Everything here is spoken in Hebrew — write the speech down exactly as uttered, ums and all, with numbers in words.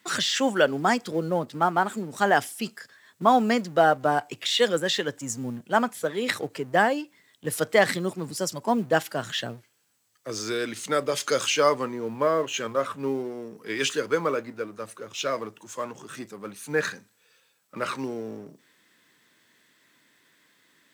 מה חשוב לנו, מה היתרונות, מה, מה אנחנו נוכל להפיק, מה עומד בהקשר הזה של התזמון? למה צריך או כדאי לפתח חינוך מבוסס מקום דווקא עכשיו? אז לפני דווקא עכשיו אני אומר שאנחנו, יש לי הרבה מה להגיד על דווקא עכשיו, על התקופה הנוכחית, אבל לפני כן, אנחנו